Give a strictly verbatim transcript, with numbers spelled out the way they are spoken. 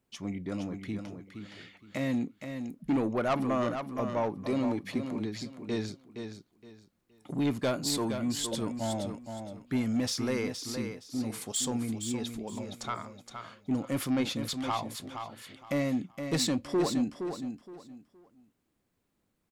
when you're dealing with people. And and you know what I've learned about dealing with people is is is we've gotten so used to um, being misled, see, you know, for so many years, for a long time. You know, information is powerful, and it's important